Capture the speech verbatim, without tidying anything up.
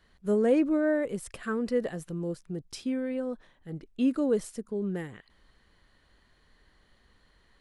The laborer is counted as the most material and egoistical man.